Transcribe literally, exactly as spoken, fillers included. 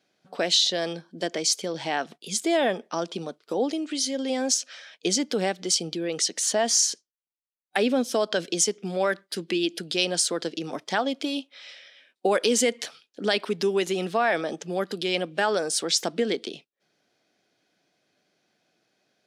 question that I still have. Is there an ultimate goal in resilience? Is it to have this enduring success? I even thought of, is it more to be to gain a sort of immortality? Or is it, like we do with the environment, more to gain a balance or stability?